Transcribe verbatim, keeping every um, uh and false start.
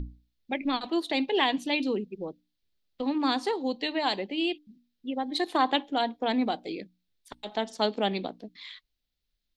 But वहां पे उस टाइम पे लैंडस्लाइड्स हो रही थी बहुत। तो हम वहां से होते हुए आ रहे थे। ये ये बात भी शायद सात आठ पुरानी पुरानी बात है ये। सात आठ साल पुरानी बात है।